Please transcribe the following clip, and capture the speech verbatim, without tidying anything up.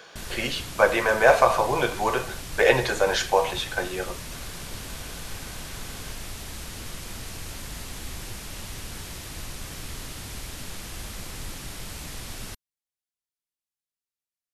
Krieg, bei dem er mehrfach verwundet wurde, beendete seine sportliche Karriere.